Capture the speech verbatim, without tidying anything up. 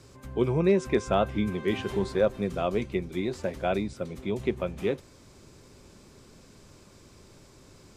उन्होंने इसके साथ ही निवेशकों से अपने दावे केंद्रीय सहकारी समितियों के पंजीयक